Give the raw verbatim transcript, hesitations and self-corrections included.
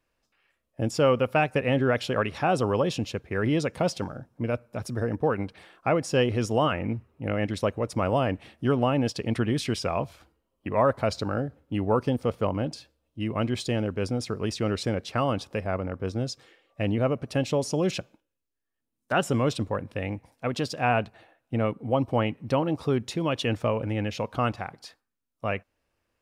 And so the fact that Andrew actually already has a relationship here, he is a customer. I mean, that that's very important. I would say his line, you know, Andrew's like, what's my line? Your line is to introduce yourself. You are a customer. You work in fulfillment. You understand their business, or at least you understand the challenge that they have in their business, and you have a potential solution. That's the most important thing. I would just add, you know, one point, don't include too much info in the initial contact. Like,